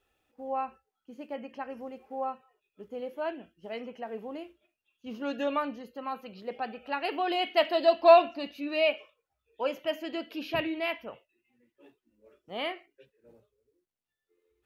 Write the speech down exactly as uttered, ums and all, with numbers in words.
Quoi? Qui c'est qui a déclaré voler quoi? Le téléphone? J'ai rien déclaré voler. Si je le demande justement, c'est que je ne l'ai pas déclaré voler, tête de con que tu es. Oh, espèce de quiche à lunettes. Hein?